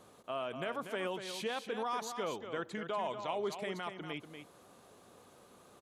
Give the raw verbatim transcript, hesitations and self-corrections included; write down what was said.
Uh, never, uh, never failed. failed. Shep and Roscoe, Roscoe, their two dogs, two dogs, always came out to meet.